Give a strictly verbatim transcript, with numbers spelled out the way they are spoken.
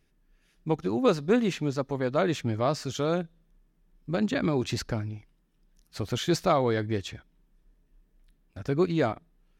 Bo gdy u was byliśmy, zapowiadaliśmy was, że będziemy uciskani. Co też się stało, jak wiecie. Dlatego i ja,